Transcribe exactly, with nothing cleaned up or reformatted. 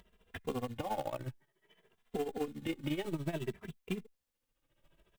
på några dagar. Och, och det, det är ändå väldigt skickligt.